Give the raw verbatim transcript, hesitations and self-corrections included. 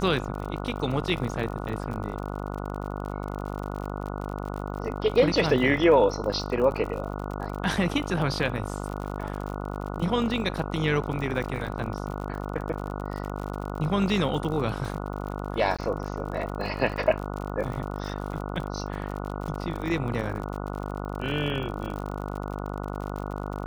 そうですね。結構モチーフにされてたりするんで。現地の人は遊戯王をそんな知ってるわけではない。あ、現地の人は知らないです。日本人が勝手に喜んでいるだけな感じです。日本人の男がいや、そうですよね。なんか一部で盛り上がる。うーん。